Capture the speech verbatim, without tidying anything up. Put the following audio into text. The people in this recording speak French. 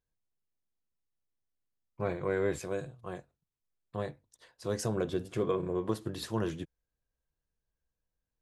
Ouais, ouais, ouais, c'est vrai. Ouais, ouais. C'est vrai que ça, on me l'a déjà dit. Tu vois, bah, ma boss me le dit souvent. Là, je dis